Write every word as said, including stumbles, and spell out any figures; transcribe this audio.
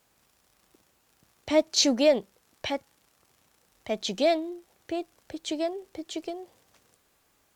배추겐, 배, 배추겐, 배, 배추겐, 배추겐.